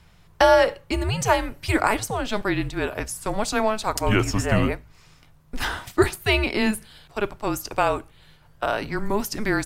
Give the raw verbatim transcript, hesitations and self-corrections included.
Uh, in the meantime, Peter, I just want to jump right into it. I have so much that I want to talk about yes, with you today. The first thing is put up a post about uh, your most embarrassing